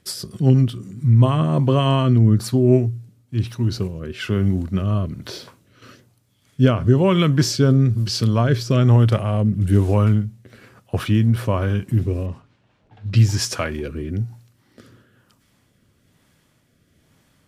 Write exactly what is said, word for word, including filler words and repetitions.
Und Mabra null zwei, ich grüße euch. Schönen guten Abend. Ja, wir wollen ein bisschen, ein bisschen live sein heute Abend und wir wollen auf jeden Fall über dieses Teil hier reden.